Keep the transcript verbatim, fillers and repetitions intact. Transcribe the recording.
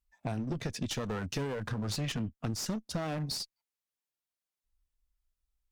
and look at each other and carry a conversation. And sometimes